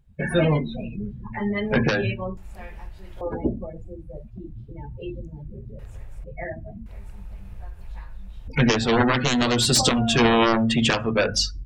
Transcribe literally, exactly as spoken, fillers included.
And then we'll okay. be able to start actually building courses that teach, you know, Asian languages, or Arabic or something. That's a challenge. Okay, so we're working on another system to teach alphabets.